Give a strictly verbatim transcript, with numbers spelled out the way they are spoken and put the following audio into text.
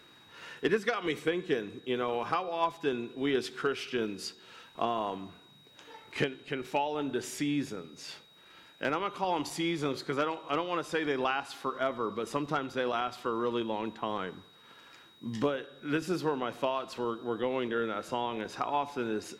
It just got me thinking, you know, how often we as Christians um, can can fall into seasons. And I'm going to call them seasons because I don't I don't want to say they last forever, but sometimes they last for a really long time. But this is where my thoughts were, were going during that song, is how often is